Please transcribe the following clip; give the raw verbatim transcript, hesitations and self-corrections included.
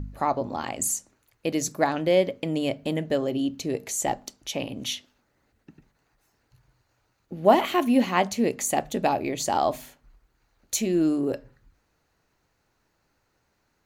problem lies. It is grounded in the inability to accept change. What have you had to accept about yourself to